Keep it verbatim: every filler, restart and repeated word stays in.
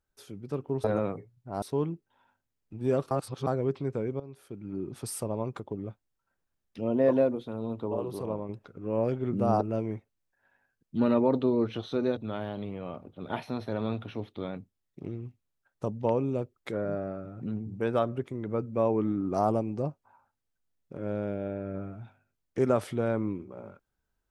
في بيتر كول سول آه سول. دي اكتر حاجه عجبتني تقريبا في ال... في السلامانكا كلها. أنا ليا لعبة سلامانكا لارو برضو اه. سلامانكا الراجل ده م- عالمي. ما أنا برضو الشخصية ديت مع يعني كان أحسن سلامانكا شفته يعني. مم. طب بقول لك آه... م. بعيد عن بريكنج باد بقى والعالم ده، آه... ايه الافلام